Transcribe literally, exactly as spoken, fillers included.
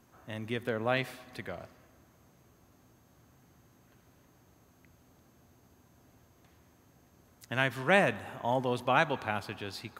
and give their life to God. And I've read all those Bible passages he